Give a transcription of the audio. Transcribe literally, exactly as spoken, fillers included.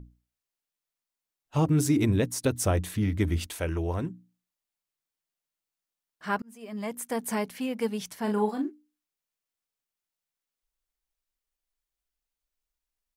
Haben Sie in letzter Zeit viel Gewicht verloren? Haben Sie in letzter Zeit viel Gewicht verloren?